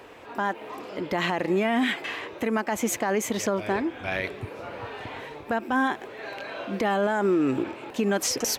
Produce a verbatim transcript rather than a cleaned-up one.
Pak Daharnya. Terima kasih sekali Sri Sultan. Baik, baik. Bapak dalam keynote